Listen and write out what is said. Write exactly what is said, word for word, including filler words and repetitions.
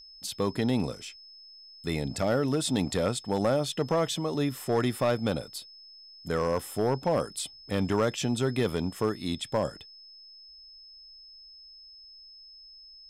Spoken English. The entire listening test will last approximately forty-five minutes. There are four parts, and directions are given for each part.